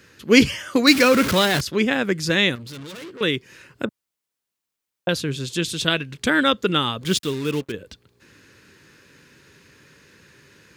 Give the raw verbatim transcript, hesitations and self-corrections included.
We we go to class. We have exams. And lately, professors has just decided to turn up the knob just a little bit.